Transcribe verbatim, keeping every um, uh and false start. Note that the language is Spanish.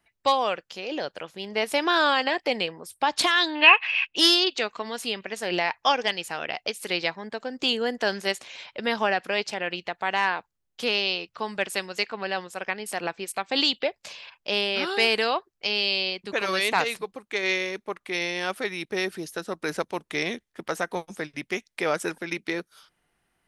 porque el otro fin de semana tenemos pachanga y yo como siempre soy la organizadora estrella junto contigo, entonces mejor aprovechar ahorita para que conversemos de cómo le vamos a organizar la fiesta a Felipe, eh, Ah, pero eh, ¿tú pero cómo ven, te estás? digo, ¿por qué, por qué a Felipe de fiesta sorpresa? ¿Por qué? ¿Qué pasa con Felipe? ¿Qué va a hacer Felipe?